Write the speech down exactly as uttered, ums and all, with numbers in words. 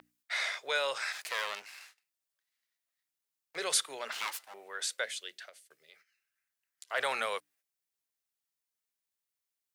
Well, Carolyn, middle school and high school were especially tough for me. I don't know if